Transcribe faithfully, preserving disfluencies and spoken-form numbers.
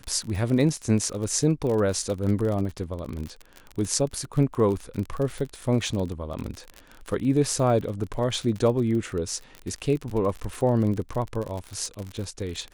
we have an instance of a simple arrest of embryonic development, with subsequent growth and perfect functional development, for either side of the partially double uterus is capable of performing the proper office of gestation.